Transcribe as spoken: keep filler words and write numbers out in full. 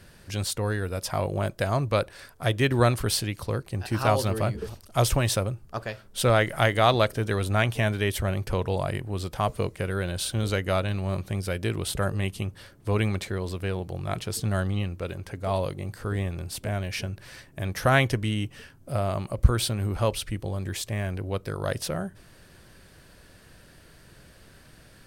story, or that's how it went down. But I did run for city clerk in two thousand five. How old were you? I was twenty-seven. Okay. So I, I got elected. There was nine candidates running total. I was a top vote getter, and as soon as I got in, one of the things I did was start making voting materials available, not just in Armenian, but in Tagalog, in Korean, and Spanish, and and trying to be um, a person who helps people understand what their rights are.